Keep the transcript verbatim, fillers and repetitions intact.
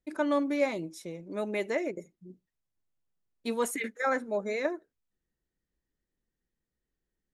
Fica no ambiente, meu medo é esse. E você vê elas morrer?